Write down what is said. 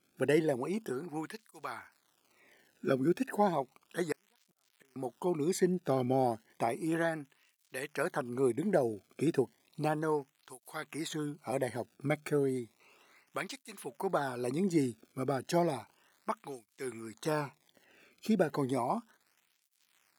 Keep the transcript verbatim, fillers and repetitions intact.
Và đây là một ý tưởng vui thích của bà. Lòng yêu thích khoa học đã dẫn dắt bà từ một cô nữ sinh tò mò tại Iran để trở thành người đứng đầu kỹ thuật nano thuộc khoa kỹ sư ở Đại học Macquarie. Bản chất chinh phục của bà là những gì mà bà cho là bắt nguồn từ người cha. Khi bà còn nhỏ,